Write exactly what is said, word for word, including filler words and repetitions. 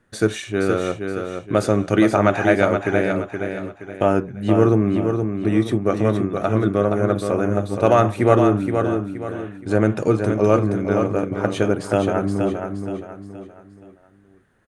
سيرش مثلا طريقة عمل حاجة أو كده يعني. فدي برضو من اليوتيوب بيعتبر من أهم البرامج اللي أنا بستخدمها. وطبعا في برضو في برضو زي ما أنت قلت الألارم اللي محدش يقدر يستغنى عنه.